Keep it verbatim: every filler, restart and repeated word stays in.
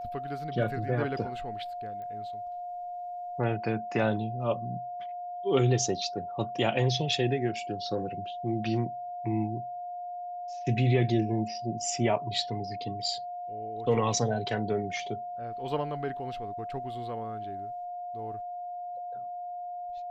Tıp fakültesini bitirdiğinde bile konuşmamıştık yani en son. Evet evet yani abi, öyle seçti. Hatta ya en son şeyde görüştüm sanırım. Bir m, Sibirya gezintisi yapmıştınız ikimiz. Oo, Sonra çok... Hasan erken dönmüştü. Evet, o zamandan beri konuşmadık. O çok uzun zaman önceydi. Doğru.